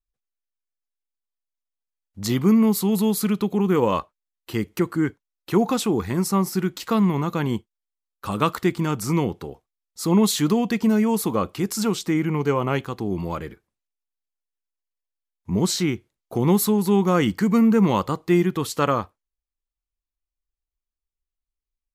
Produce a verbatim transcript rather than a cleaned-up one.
自分の想像するところでは、結局、教科書を編纂する期間の中に、科学的な頭脳と、その主導的な要素が欠如しているのではないかと思われる。もし、この想像が幾分でも当たっているとしたら、